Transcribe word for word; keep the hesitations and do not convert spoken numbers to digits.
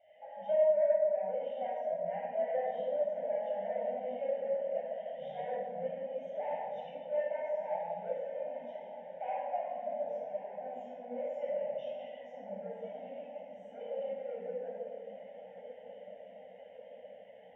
De acordo com a legislação marinha, a Agência Nacional de Energia Atômica, já os beneficiários que ultrapassarem esse limite pagam a multa pelo consumo excedente. Segundo a CEMIG, cerca de trezentas